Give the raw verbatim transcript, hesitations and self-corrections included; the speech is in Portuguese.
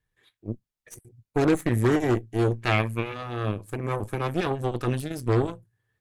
Quando eu fui ver, eu tava. Foi no, meu- foi no avião, voltando de Lisboa.